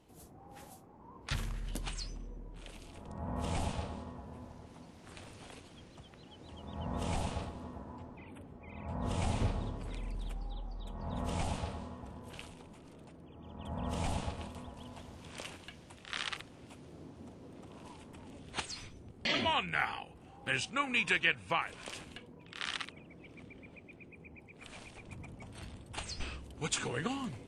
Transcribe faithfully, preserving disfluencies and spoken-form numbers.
Come on now. There's no need to get violent. What's going on?